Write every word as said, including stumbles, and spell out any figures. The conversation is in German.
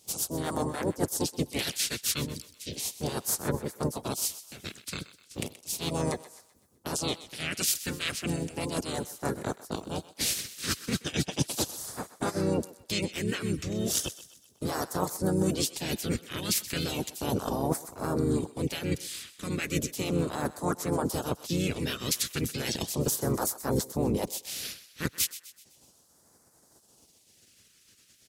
es ist mir im Moment jetzt nicht die Wertschätzung, die ich mir jetzt irgendwie von sowas erwählte. Sondern, also, ja, das ist mir schon länger der Fall wird, so, ne? ähm, gegen Ende im Buch, ja, taucht so eine Müdigkeit, so ein Ausgelaugtsein auf. Ähm, und dann kommen bei dir die Themen äh, Coaching und Therapie, um herauszufinden, vielleicht auch so ein bisschen, was kann ich tun jetzt. Hat